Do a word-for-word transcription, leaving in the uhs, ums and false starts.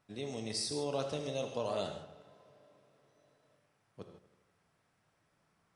علمني السورة من القرآن.